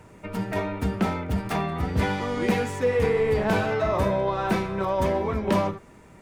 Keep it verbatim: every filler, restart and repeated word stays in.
We'll say hello and no one walk